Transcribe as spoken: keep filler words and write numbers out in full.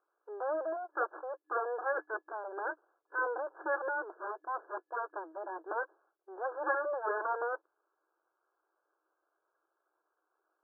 दुई दिनपछि पन्ध्र अप्रेलमा अमृतसरमा भएको हत्याको विरोधमा बुजराङ यानामा